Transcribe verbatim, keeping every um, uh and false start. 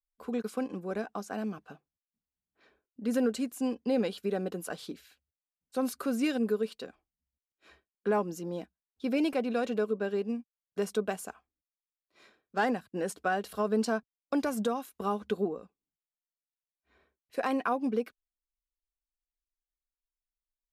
Kugel gefunden wurde, aus einer Mappe. Diese Notizen nehme ich wieder mit ins Archiv. Sonst kursieren Gerüchte. Glauben Sie mir, je weniger die Leute darüber reden, desto besser. Weihnachten ist bald, Frau Winter, und das Dorf braucht Ruhe. Für einen Augenblick